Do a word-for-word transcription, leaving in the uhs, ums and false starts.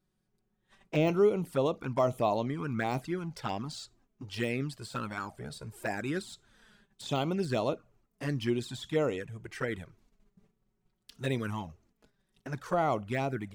Andrew and Philip and Bartholomew and Matthew and Thomas, James the son of Alphaeus and Thaddeus, Simon the Zealot, and Judas Iscariot, who betrayed him. Then he went home, and the crowd gathered again.